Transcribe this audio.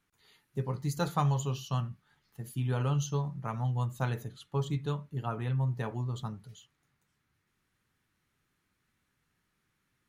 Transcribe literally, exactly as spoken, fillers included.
Deportistas famosos son Cecilio Alonso, Ramón González Expósito y Gabriel Monteagudo Santos.